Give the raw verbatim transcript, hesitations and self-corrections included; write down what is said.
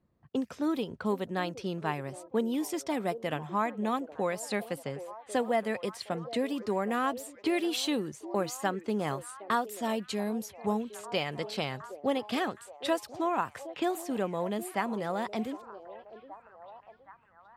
including COVID nineteen virus, when use is directed on hard, non-porous surfaces. So whether it's from dirty doorknobs, dirty shoes, or something else, outside germs won't stand a chance. When it counts, trust Clorox. Kill Pseudomonas, Salmonella, and...